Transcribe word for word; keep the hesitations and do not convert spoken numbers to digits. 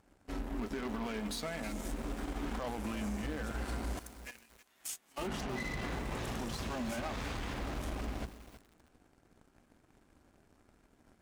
with the overlaying sand, probably in the air. And mostly was thrown out.